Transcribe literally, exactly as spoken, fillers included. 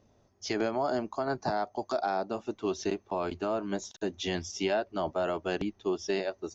که به ما امکان تحقق اهداف توسعه پایدار مثل جنسیت، نابرابری، توسعه اقتصادی